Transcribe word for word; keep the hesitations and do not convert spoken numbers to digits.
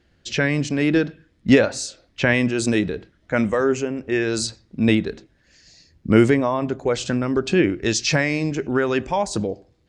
change needed? Yes, change is needed. Conversion is needed. Moving on to question number two. Is change really possible?